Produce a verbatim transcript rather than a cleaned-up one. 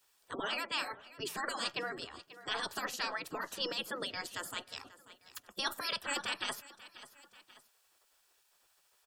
And while you're there, be sure to like and review. That helps our show reach more teammates and leaders just like you. Feel free to contact us